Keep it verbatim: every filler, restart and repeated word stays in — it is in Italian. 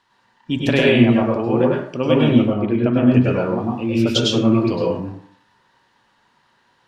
I treni a vapore provenivano direttamente da Roma e vi facevano ritorno.